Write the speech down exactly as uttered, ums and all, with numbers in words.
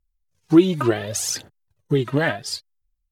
regress, regress